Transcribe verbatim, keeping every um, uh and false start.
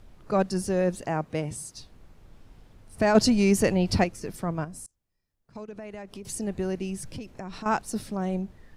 God deserves our best. Fail to use it and he takes it from us. Cultivate our gifts and abilities. Keep our hearts aflame.